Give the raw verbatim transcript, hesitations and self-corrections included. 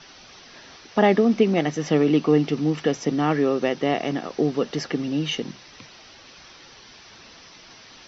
But I don't think we're necessarily going to move to a scenario where there's an overt discrimination.